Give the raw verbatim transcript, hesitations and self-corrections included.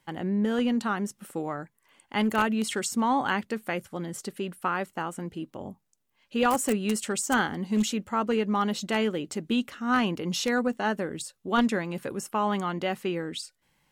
a million times before, and God used her small act of faithfulness to feed five thousand people. He also used her son, whom she'd probably admonished daily, to be kind and share with others, wondering if it was falling on deaf ears.